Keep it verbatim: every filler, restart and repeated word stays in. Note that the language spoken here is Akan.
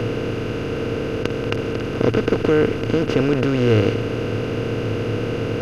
Epepekwer nkyɛmu du yɛ